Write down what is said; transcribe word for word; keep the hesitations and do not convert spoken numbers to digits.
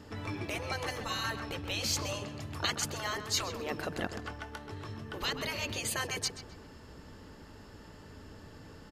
दिन मंगलवार ते पेश ने अज दियां चोणवीआं खबरां। वध रहे केसां दे